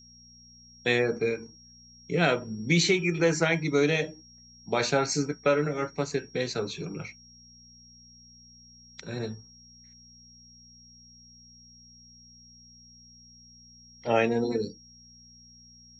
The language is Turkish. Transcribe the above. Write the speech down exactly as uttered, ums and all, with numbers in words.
Evet, evet. Ya bir şekilde sanki böyle başarısızlıklarını örtbas etmeye çalışıyorlar. Evet, aynen öyle.